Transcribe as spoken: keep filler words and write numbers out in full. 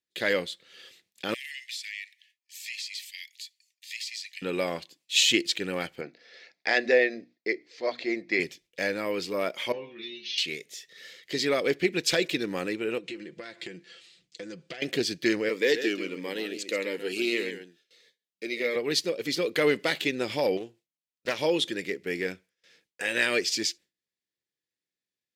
chaos. And I remember saying, this is fucked. This isn't going to last. Shit's going to happen. And then it fucking did. And I was like, holy shit. Because you're like, if people are taking the money, but they're not giving it back, and and the bankers are doing whatever they're, they're doing, doing with the money, and it's going, going over here. here. And, and you go, like, well, it's not, if it's not going back in the hole, the hole's going to get bigger. And now it's just